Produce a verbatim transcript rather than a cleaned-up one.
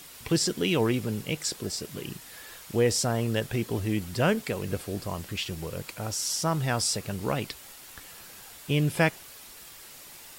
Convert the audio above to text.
implicitly or even explicitly, we're saying that people who don't go into full-time Christian work are somehow second-rate. In fact,